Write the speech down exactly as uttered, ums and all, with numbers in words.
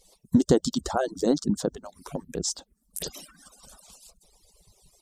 mit der digitalen Welt in Verbindung gekommen bist.